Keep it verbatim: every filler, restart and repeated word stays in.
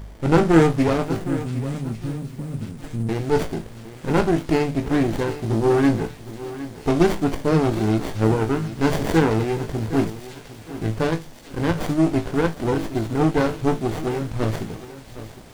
A number of the officers enlisted, and others gained degrees after the war ended. The list which follows is, however, necessarily incomplete. In fact, an absolutely correct list is no doubt hopelessly impossible.